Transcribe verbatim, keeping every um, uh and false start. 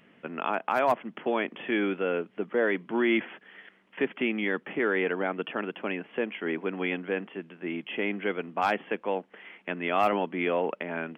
And I, I often point to the, the very brief fifteen-year period around the turn of the twentieth century when we invented the chain-driven bicycle and the automobile, and